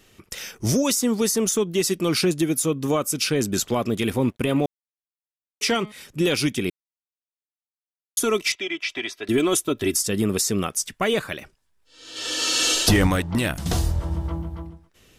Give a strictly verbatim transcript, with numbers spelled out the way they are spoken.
восемь восемьсот десять ноль шесть девятьсот двадцать шесть. Бесплатный телефон прямого для жителей. сорок четыре четыреста девяносто тридцать один восемнадцать. Поехали. Тема дня.